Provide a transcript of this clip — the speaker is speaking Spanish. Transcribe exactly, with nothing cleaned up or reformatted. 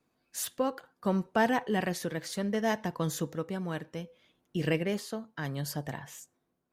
Spock compara la resurrección de Data con su propia muerte y regreso años atrás.